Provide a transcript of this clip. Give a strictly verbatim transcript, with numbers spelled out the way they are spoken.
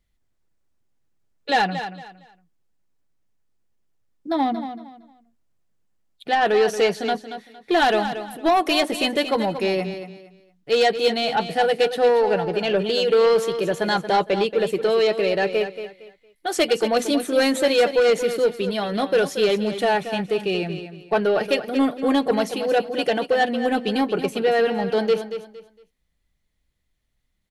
Claro, no, no. Claro, yo sé, eso no, claro, supongo que ella se siente como que ella tiene, a pesar de que ha hecho, bueno, que tiene los libros y que los han adaptado a películas y todo, ella creerá que, no sé, que como es influencer ella puede decir su opinión, ¿no? Pero sí, hay mucha gente que, cuando, es que uno, uno como es figura pública no puede dar ninguna opinión porque siempre va a haber un montón de